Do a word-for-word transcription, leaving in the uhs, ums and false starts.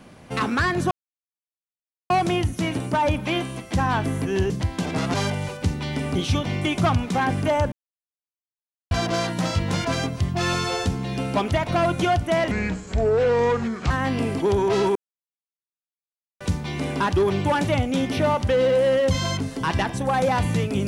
A man's home is his private castle. He should be comfortable. Come take out your telephone and go. I don't want any trouble, and that's why I sing in